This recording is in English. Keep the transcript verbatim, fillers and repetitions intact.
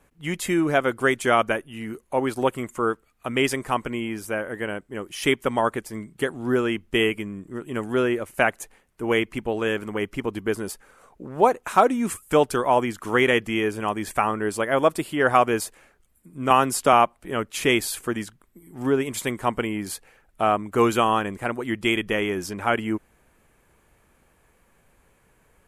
you two have a great job that you always looking for amazing companies that are going to, you know, shape the markets and get really big and, you know, really affect the way people live and the way people do business. What, how do you filter all these great ideas and all these founders? Like, I'd love to hear how this nonstop, you know, chase for these really interesting companies um, goes on, and kind of what your day to day is, and how do you